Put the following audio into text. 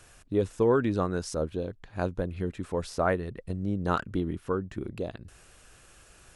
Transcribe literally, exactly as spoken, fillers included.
The authorities on this subject have been heretofore cited and need not be referred to again.